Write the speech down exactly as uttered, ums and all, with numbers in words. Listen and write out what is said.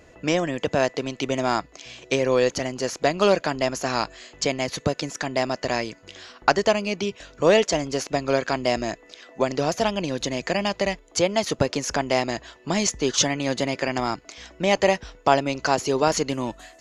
මේ වන විට පැවැත්වෙමින් තිබෙනවා. ඒ රොයල් චැලෙන්ජර්ස් බැංගලෝර් කණ්ඩායම සහ චෙන්නයි සුපර් කිංස් කණ්ඩායම අතරයි. අද තරගයේදී රොයල් චැලෙන්ජර්ස් බැංගලෝර් කණ්ඩායම වනිදු හසරංග නියෝජනය කරන අතර චෙන්නයි සුපර් කිංස් කණ්ඩායම මහේෂ් තීක්ෂණ නියෝජනය කරනවා. මේ අතර පළමුවෙන් කාසිය වාසි දිනු